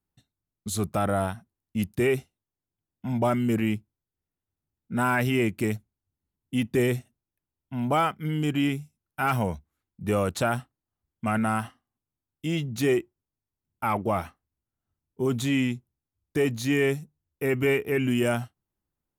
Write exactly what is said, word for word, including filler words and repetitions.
zụtara ite mgba mmiri n'ahịa Eke. Ite mgba mmiri ahụ dị ọcha mana ije agwa ojii tejie ebe elu ya